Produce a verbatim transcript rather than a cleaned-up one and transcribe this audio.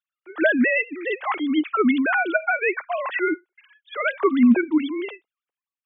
La Maine est en limite communale avec Orgeux, sur la commune de Bouligné.